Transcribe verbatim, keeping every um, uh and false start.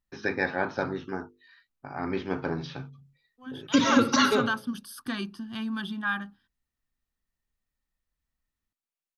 agarrados à mesma, à mesma prancha. Pois, se nós andássemos de skate, é imaginar